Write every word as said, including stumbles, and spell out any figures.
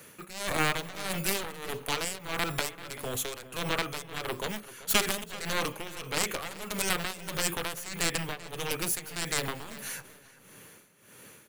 ரொம்ப வந்து ஒரு பழைய மாடல் பைக் இருக்கும். ஸோ ரெட்ரோ மாடல் பைக் மாதிரி இருக்கும். ஸோ இது வந்து பார்த்தீங்கன்னா ஒரு க்ரூசர் பைக். அது மட்டும் இல்லாமல் இந்த பைக்கோட சீட் ஹைட்னு பார்க்கும்போது உங்களுக்கு சிக்ஸ் நைன்டி எம்எம்